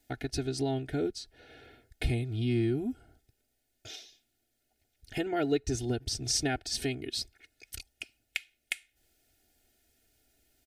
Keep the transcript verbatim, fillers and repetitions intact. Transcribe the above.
pockets of his long coats. Can you? Henmar licked his lips and snapped his fingers.